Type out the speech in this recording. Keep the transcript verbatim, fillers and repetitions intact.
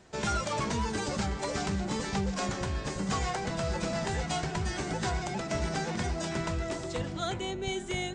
Çırpı